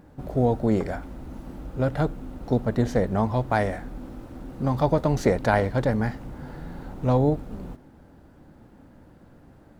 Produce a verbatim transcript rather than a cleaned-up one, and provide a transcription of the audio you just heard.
ครัวกูอีกอะแล้วถ้ากูปฏิเสธน้องเขาไปอะน้องเขาก็ต้องเสียใจเข้าใจไหมแล้ว